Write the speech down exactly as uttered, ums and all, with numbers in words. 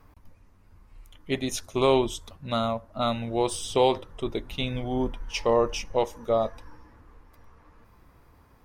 It is closed now and was sold to the Kingwood Church of God.